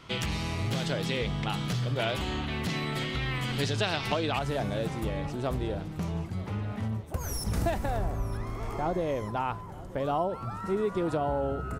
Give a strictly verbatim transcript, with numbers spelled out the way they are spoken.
咁啊出嚟先嗱，咁樣其實真係可以打死人嘅呢支嘢，小心啲啊！搞掂嗱，肥佬呢啲叫做